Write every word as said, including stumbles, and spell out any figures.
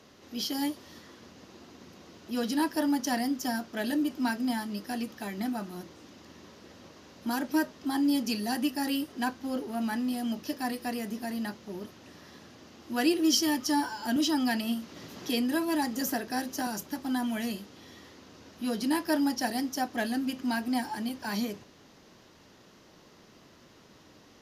विषय योजना कर्मचाऱ्यांच्या प्रलंबित मागण्या निकालित काढण्याबाबत मार्फत माननीय जिल्हाधिकारी नागपूर व माननीय मुख्य कार्यकारी अधिकारी नागपूर वरील विषयाच्या अनुषंगाने केंद्र व राज्य सरकारच्या आस्थापनामुळे योजना कर्मचाऱ्यांच्या प्रलंबित मागण्या अनेक आहेत।